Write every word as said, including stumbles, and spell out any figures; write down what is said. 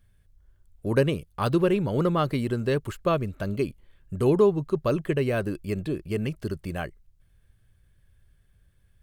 உடனே அதுவரை மௌனமாக இருந்த புஷ்பாவின் தங்கை டோடோவுக்கு பல் கிடையாது என்று என்னைத் திருத்தினாள்.